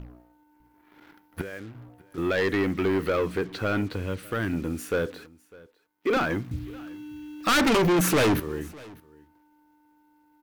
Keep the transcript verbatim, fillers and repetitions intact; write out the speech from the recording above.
Then the lady in blue velvet turned to her friend and said, "You know, I believe in slavery."